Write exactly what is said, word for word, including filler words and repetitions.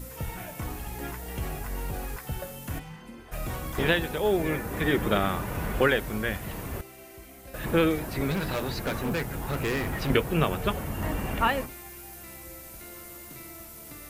인사해주세요. 오, 오늘 되게 예쁘다. 원래 예쁜데. 그, 지금 현재 다섯 시까지인데 급하게 지금 몇 분 남았죠? 아예